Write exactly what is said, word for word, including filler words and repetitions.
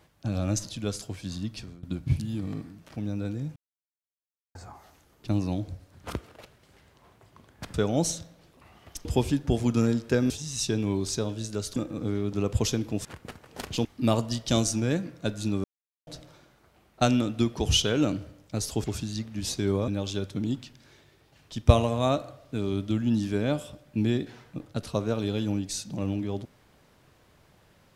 à l'Institut d'astrophysique depuis euh, combien d'années ? quinze ans. Conférence. Je profite pour vous donner le thème physicienne au service d'astro euh, de la prochaine conférence. Mardi quinze mai à dix-neuf heures trente, Anne de Courchel, astrophysique du C E A, énergie atomique, qui parlera euh, de l'univers, mais à travers les rayons X dans la longueur d'onde.